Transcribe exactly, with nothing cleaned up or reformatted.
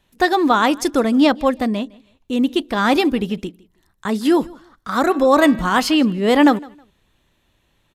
പുസ്തകം വായിച്ചു തുടങ്ങിയപ്പോൾ തന്നെ എനിക്ക് കാര്യം പിടികിട്ടി. അയ്യോ, അറുബോറൻ ഭാഷയും വിവരണവും!